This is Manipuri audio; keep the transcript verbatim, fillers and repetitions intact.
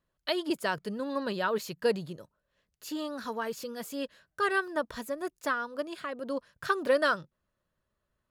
ꯑꯩꯒꯤ ꯆꯥꯛꯇ ꯅꯨꯡ ꯑꯃ ꯌꯥꯎꯔꯤꯁꯤ ꯀꯔꯤꯒꯤꯅꯣ? ꯆꯦꯡ ꯍꯋꯥꯏꯁꯤꯡ ꯑꯁꯤ ꯀꯔꯝꯅ ꯐꯖꯅ ꯆꯥꯝꯒꯅꯤ ꯍꯥꯏꯕꯗꯨ ꯈꯪꯗ꯭ꯔꯥ ꯅꯪ?